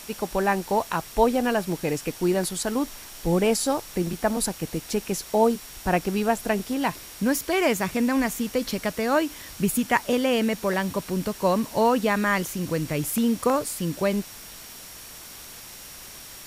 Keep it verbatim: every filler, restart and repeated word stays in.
Polanco apoyan a las mujeres que cuidan su salud. Por eso te invitamos a que te cheques hoy para que vivas tranquila. No esperes, agenda una cita y chécate hoy. Visita ele eme polanco punto com o llama al cincuenta y cinco cincuenta